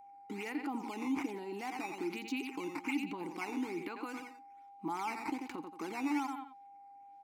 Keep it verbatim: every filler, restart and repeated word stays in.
तुवेर कंपनीन शेणयल्ल्या पॅकेजीची अर्थीक भरपाई मेळटकच मातशें थक्क जालें हांव.